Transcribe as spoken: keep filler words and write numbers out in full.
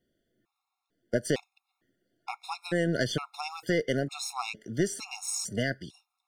That's it. I plugged it in, I started playing with it, and I'm just like, this thing is snappy.